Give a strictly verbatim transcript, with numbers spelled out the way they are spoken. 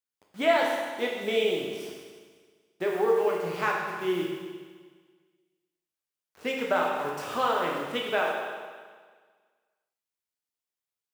Yes, it means that we're going to have to be, think about our time, think about